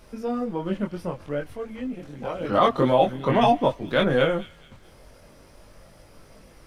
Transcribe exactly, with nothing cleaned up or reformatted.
Sagen, wollen wir nicht noch bis nach Bradford gehen? Ich hätte ja, ja, können wir auch, können wir auch machen, gerne, ja.